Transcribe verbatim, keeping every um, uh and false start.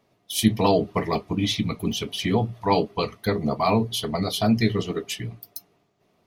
Si plou per la Puríssima Concepció, plou per Carnaval, Setmana Santa i Resurrecció.